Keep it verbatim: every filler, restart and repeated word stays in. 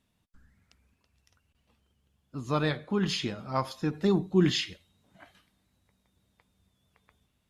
Ẓriɣ kulci ɣef tiṭ-iw kulci.